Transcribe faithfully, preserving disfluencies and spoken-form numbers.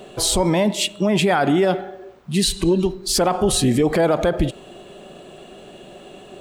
Somente uma engenharia de estudo será possível. Eu quero até pedir